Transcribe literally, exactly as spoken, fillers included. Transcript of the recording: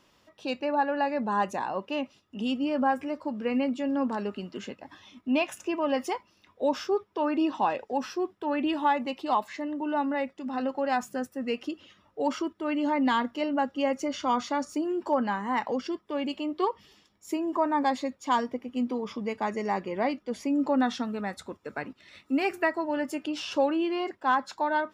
খেতে ভালো লাগে ভাজা, ওকে, ঘি দিয়ে ভাজলে খুব ব্রেনের জন্য ভালো কিন্তু সেটা। নেক্সট কি বলেছে, ওষুধ তৈরি হয়, ওষুধ তৈরি হয়, দেখি অপশানগুলো আমরা একটু ভালো করে আস্তে আস্তে দেখি। ওষুধ তৈরি হয় নারকেল, বাকি আছে শশা, সিংকোনা। হ্যাঁ, ওষুধ তৈরি কিন্তু সিংকোনা গাছের ছাল থেকে কিন্তু ওষুধে কাজে লাগে, রাইট? তো সিংকোনার সঙ্গে ম্যাচ করতে পারি। নেক্সট দেখো বলেছে কি, শরীরের কাজ করার